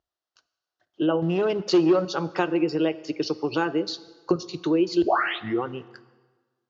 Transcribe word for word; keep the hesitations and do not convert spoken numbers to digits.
La unió entre ions amb càrregues elèctriques oposades constitueix l'àcid iònic.